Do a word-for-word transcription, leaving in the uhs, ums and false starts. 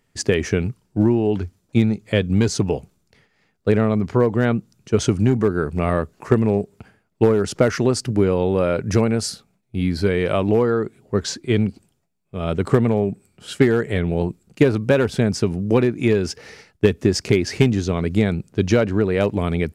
station ruled inadmissible. Later on in the program, Joseph Neuberger, our criminal lawyer specialist, will uh, join us. He's a, a lawyer, works in uh, the criminal sphere, and will give us a better sense of what it is that this case hinges on. Again, the judge really outlining it